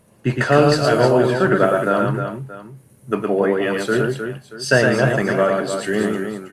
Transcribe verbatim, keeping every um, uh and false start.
Because I've always heard about them, the boy answered, saying nothing about his dream.